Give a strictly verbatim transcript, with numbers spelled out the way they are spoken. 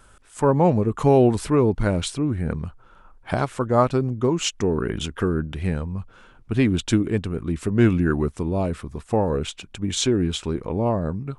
For a moment a cold thrill passed through him. Half-forgotten ghost stories occurred to him, but he was too intimately familiar with the life of the forest to be seriously alarmed.